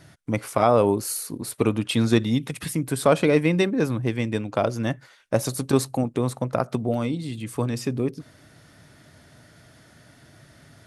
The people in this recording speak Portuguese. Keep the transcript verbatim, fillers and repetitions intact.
como é que fala, os, os produtinhos ali, então, tipo assim, tu só chegar e vender mesmo, revender no caso, né? Essas tu teus, con- ter uns contatos bons aí de, de fornecedor,